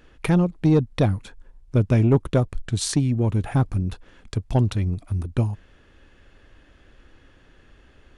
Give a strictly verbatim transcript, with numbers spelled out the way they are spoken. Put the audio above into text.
cannot be a doubt that they looked up to see what had happened to Ponting and the dog.